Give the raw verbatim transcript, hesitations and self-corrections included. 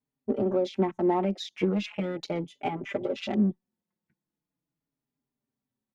English, mathematics, Jewish heritage, and tradition.